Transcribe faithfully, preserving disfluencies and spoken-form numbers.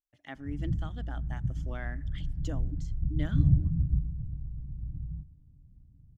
I've ever even thought about that before. I don't know.